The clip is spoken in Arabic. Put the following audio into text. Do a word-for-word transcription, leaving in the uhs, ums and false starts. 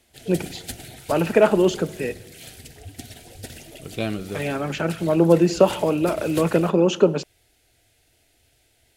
سنيكرز. وعلى فكره اخد اوسكار بتاعي جامد ده. يعني انا مش عارف المعلومه دي صح ولا لا، اللي هو كان اخد اوسكار بس